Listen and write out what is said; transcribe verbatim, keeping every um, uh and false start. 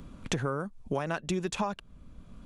To her, why not do the talking?